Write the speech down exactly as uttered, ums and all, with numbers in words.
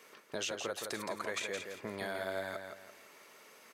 że akurat w tym okresie e,